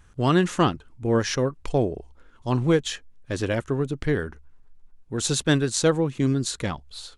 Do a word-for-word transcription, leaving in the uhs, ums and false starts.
One in front bore a short pole, on which, as it afterwards appeared, were suspended several human scalps.